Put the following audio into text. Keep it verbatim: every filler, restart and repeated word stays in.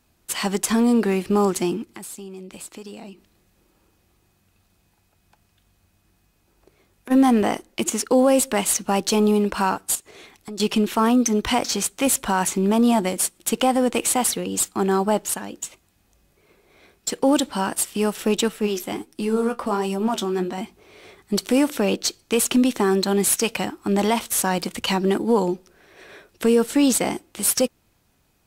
to have a tongue and groove moulding as seen in this video. Remember, it is always best to buy genuine parts, and you can find and purchase this part and many others together with accessories on our website. To order parts for your fridge or freezer, you will require your model number, and for your fridge, this can be found on a sticker on the left side of the cabinet wall. For your freezer, the sticker